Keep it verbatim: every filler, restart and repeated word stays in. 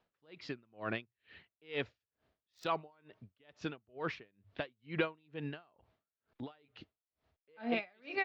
flakes in the morning if someone gets an abortion that you don't even know. Like, okay, it, are we gonna